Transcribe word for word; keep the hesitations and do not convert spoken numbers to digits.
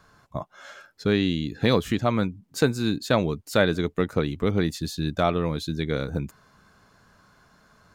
啊，所以很有趣。他们甚至像我在的这个 Berkeley，Berkeley 其实大家都认为是这个很